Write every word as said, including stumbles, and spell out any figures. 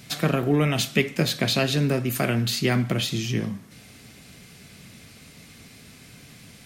que regulen aspectes que s'hagen de diferenciar amb precisió.